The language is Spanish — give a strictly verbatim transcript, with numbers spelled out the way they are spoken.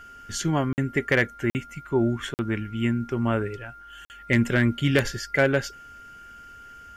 Es sumamente característico uso del viento madera, en tranquilas escalas